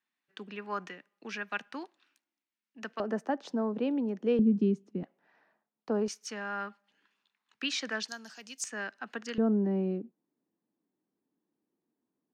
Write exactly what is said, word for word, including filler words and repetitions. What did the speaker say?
углеводы уже во рту до достаточного времени для ее действия. То есть э, пища должна находиться определенной